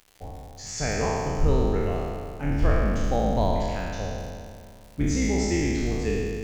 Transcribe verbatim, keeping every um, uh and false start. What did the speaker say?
sail up the Pearl River and threatened to bombard Canton. With Seymour steaming towards it,